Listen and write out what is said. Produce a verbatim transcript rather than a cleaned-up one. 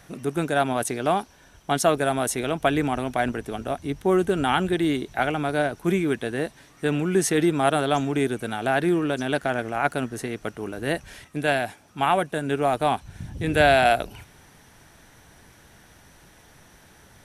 துர்கம் கிராமவாசிகளும் மன்சாவ் கிராமவாசிகளும் பள்ளி மாணவர்களும் பயன்படுத்தி கொண்டோம். இப்பொழுது நான்கடி அகலமாக குறுகி விட்டது. இது முள் செடி மரம் அதெல்லாம் மூடி இருக்கிறதுனால அருகில் உள்ள நிலக்காரர்கள் ஆக்கிரமிப்பு செய்யப்பட்டுள்ளது. இந்த மாவட்ட நிர்வாகம் இந்த